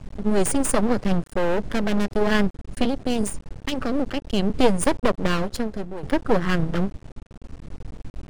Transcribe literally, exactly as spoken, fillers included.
người sinh sống ở thành phố Cabanatuan, Philippines, anh có một cách kiếm tiền rất độc đáo trong thời buổi các cửa hàng đóng